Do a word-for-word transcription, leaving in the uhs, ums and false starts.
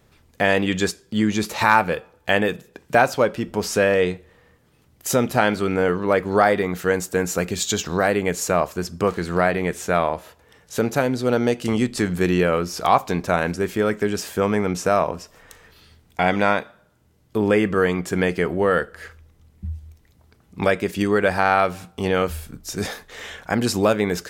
and you just you just have it. And it that's why people say sometimes when they're like writing, for instance, like it's just writing itself. This book is writing itself. Sometimes when I'm making YouTube videos, oftentimes they feel like they're just filming themselves. I'm not laboring to make it work. Like if you were to have, you know, if it's, I'm just loving this